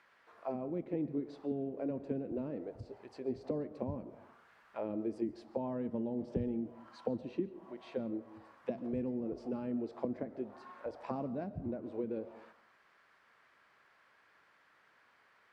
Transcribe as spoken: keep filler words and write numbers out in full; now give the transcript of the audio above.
Uh, we're keen to explore an alternate name. It's, it's an historic time. Um, there's the expiry of a long-standing sponsorship, which um, that medal and its name was contracted as part of that, and that was where the